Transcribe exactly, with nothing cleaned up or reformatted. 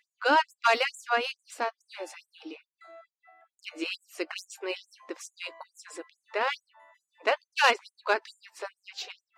Как поля своей красотой озарили. Сидельцы красные ленты в свои косы заплетали, да к празднику готовиться начали.